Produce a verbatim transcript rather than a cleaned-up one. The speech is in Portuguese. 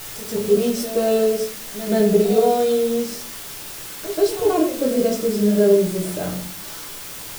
turistas, mandriões. Vamos parar de fazer esta generalização.